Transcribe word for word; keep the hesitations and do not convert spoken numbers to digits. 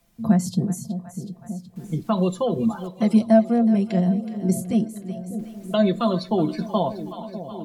Questions. 你犯过错误吗？ Have you ever made a mistake? 当你犯了错误之后